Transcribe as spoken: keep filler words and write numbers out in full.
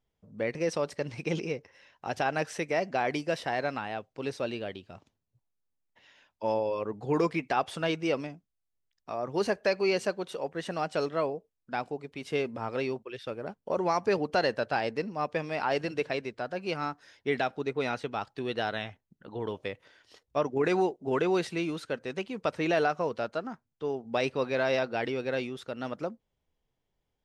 बैठ गए शौच करने के लिए। अचानक से क्या है, गाड़ी का शायरन आया, पुलिस वाली गाड़ी का। और घोड़ों की टाप सुनाई दी हमें। और हो सकता है कोई ऐसा कुछ ऑपरेशन वहां चल रहा हो, डाकुओं के पीछे भाग रही हो पुलिस वगैरह। और वहां पे होता रहता था आए दिन, वहां पे हमें आए दिन दिखाई देता था कि हाँ, ये डाकू देखो यहाँ से भागते हुए जा रहे हैं घोड़ों पे। और घोड़े वो घोड़े वो इसलिए यूज करते थे कि पथरीला इलाका होता था ना, तो बाइक वगैरह या गाड़ी वगैरह यूज करना मतलब